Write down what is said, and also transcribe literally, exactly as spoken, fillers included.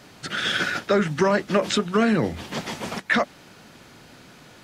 Those bright knots of rail.